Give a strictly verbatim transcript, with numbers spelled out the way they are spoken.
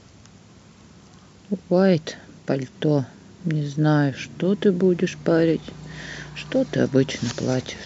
white пальто не знаю что ты будешь парить что ты обычно платишь